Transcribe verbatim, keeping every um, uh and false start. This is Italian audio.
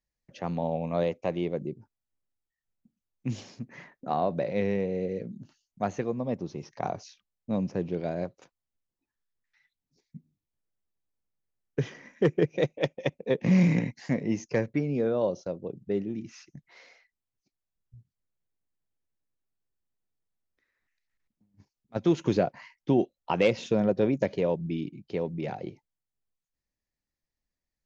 Facciamo un'oretta di... di- No, vabbè, eh, ma secondo me tu sei scarso, non sai giocare. I scarpini rosa, poi, bellissimi. Ma tu, scusa, tu adesso nella tua vita che hobby, che hobby hai?